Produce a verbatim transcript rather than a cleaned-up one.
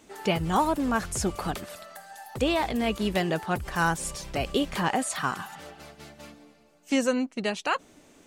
Der Norden macht Zukunft. Der Energiewende-Podcast der E K S H. Wir sind wieder Start.